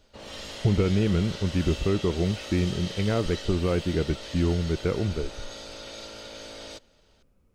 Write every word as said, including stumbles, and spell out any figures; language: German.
Unternehmen und die Bevölkerung stehen in enger wechselseitiger Beziehung mit der Umwelt.